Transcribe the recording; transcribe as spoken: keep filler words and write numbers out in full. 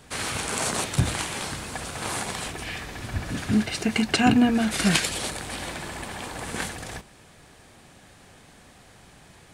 Jakieś takie czarne ma te.